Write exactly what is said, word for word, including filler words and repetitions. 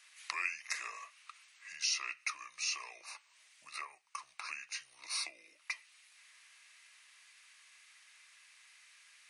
Baker, he said to himself, without completing the thought.